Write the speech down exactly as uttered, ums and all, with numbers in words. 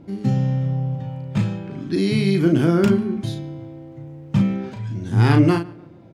Leaving hurts, and I'm not